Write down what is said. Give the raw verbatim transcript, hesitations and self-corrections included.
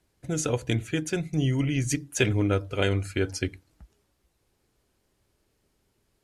Auf den vierzehnten Juli siebzehnhundertdreiundvierzig.